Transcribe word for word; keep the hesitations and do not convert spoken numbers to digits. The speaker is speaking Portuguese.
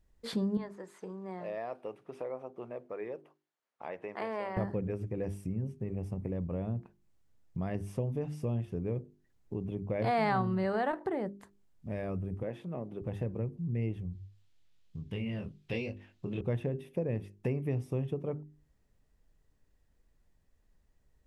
Tinhas, assim, né? É, tanto que o Sega Saturno é preto. Aí tem versão É, japonesa que ele é cinza, tem versão que ele é branca. Mas são versões, entendeu? O Dreamcast é, o não. meu era preto. É, o Dreamcast não. O Dreamcast é branco mesmo. Não tem, tem, o Dreamcast é diferente. Tem versões de outra.